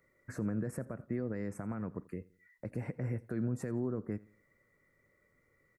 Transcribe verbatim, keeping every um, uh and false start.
resumen de ese partido de esa mano, porque es que es- estoy muy seguro que